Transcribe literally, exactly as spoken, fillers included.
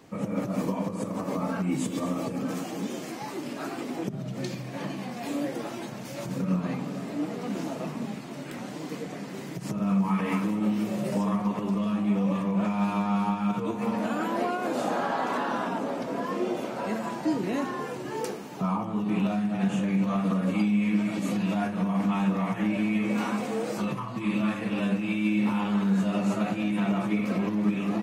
Bapak Sarpati Sukarajana Assalamualaikum warahmatullahi wabarakatuh. A'udzu billahi minasyaitonir rajim. Bismillahirrahmanirrahim. Alhamdulillahilladzi anzala sakinata fi qulubil